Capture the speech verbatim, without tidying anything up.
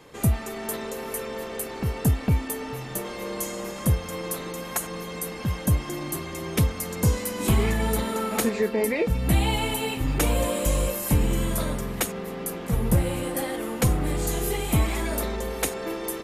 This is your baby?